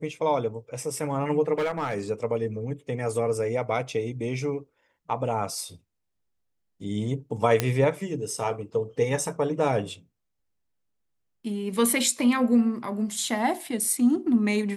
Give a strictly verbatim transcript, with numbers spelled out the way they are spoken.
A gente fala, olha, vou- essa semana eu não vou trabalhar mais, já trabalhei muito, tem minhas horas aí, abate aí, beijo, abraço. E vai viver a vida, sabe? Então tem essa qualidade. E vocês têm algum, algum chefe, assim, no meio de